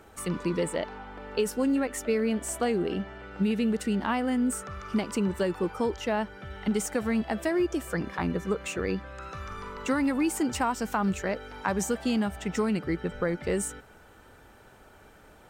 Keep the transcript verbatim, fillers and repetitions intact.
Simply Visit. It's one you experience slowly, moving between islands, connecting with local culture, and discovering a very different kind of luxury. During a recent Charter fam trip, I was lucky enough to join a group of brokers